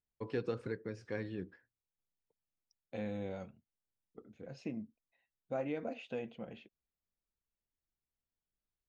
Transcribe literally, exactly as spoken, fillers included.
Qual que é a tua frequência cardíaca? É, assim, varia bastante, mas